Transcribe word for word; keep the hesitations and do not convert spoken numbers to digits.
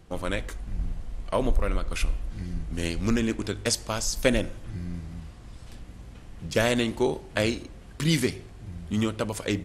moo fa nekk aw ma problème ak Auchan mais mën nañ leen utal espace feneen jaay nañ ko ay privé ñu ñëw tabax fa ay